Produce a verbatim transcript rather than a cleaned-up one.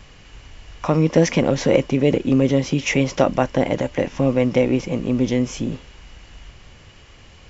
commuters can also activate the emergency train stop button at the platform when there is an emergency